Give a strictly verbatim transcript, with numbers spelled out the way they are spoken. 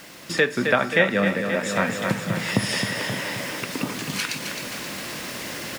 節だけ読んでください。